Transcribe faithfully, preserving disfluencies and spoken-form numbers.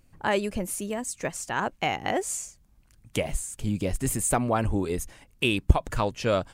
Uh, you can see us dressed up as... Guess. Can you guess? This is someone who is a pop culture